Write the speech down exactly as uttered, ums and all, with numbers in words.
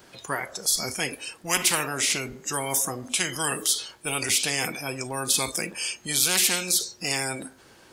practice. I think woodturners should draw from two groups that understand how you learn something. Musicians and